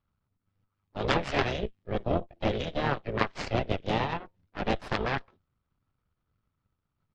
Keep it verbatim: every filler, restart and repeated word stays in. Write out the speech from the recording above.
En Algérie, le groupe est leader du marché des bières avec sa marque